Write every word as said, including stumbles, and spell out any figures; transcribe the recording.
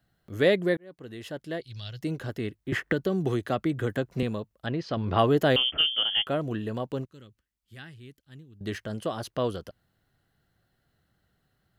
वेगवेगळ्या प्रदेशांतल्या इमारतींखातीर इश्टतम भुंयकांपी घटक नेमप आनी संभाव्यतायेचें तत्काळ मूल्यमापन करप ह्या हेत आनी उद्दिश्टांचो आस्पाव जाता.